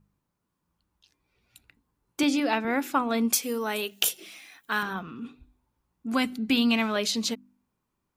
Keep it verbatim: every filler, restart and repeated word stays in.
Did you ever fall into like um with being in a relationship